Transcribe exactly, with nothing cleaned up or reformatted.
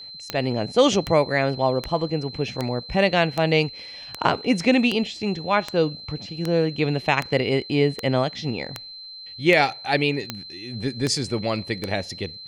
spending on social programs, while Republicans will push for more Pentagon funding. Um, it's going to be interesting to watch, though, particularly given the fact that it is an election year. Yeah, I mean, th- this is the one thing that has to get